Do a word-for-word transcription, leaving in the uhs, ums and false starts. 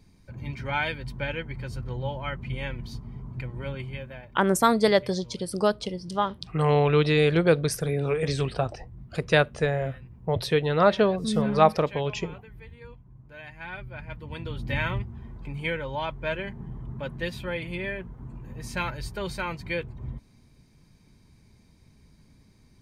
In drive, it's better because of the low ар пи эмс. You can really hear that. А на самом деле это же через год, через два. Ну, люди любят быстрые результаты. Хотят, э, вот сегодня начал, все, mm-hmm. завтра получил. I have the windows down. You can hear it a lot better, but this right here, it sound it still sounds good.